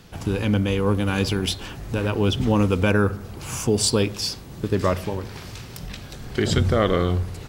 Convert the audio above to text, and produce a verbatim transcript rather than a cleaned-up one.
To the M M A organizers, that that was one of the better full slates that they brought forward. They sent out a